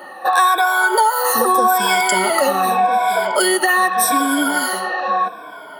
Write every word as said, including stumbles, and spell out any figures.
I don't know who I am without you.